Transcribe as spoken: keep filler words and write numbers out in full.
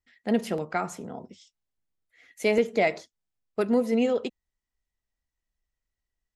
dan heb je locatie nodig. Dus jij zegt, kijk, voor het Move the Needle...